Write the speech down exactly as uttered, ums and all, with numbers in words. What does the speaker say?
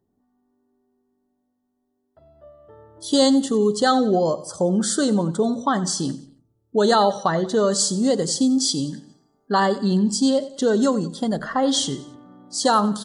天主将我从睡梦中唤醒，我要怀着喜悦的心情来迎接这又一天的开始，向